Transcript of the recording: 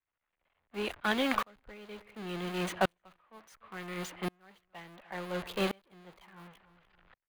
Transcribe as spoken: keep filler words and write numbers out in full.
The unincorporated communities of Buchholz Corners and North Bend are located in the town.